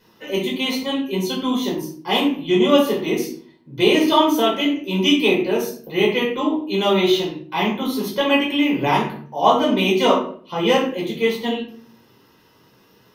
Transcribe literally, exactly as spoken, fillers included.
educational institutions and universities based on certain indicators related to innovation and to systematically rank all the major higher educational